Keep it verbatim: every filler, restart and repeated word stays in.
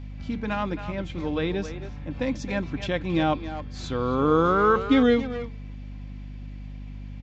Keep an eye on the cams for the latest, and thanks again for checking out Surf Guru.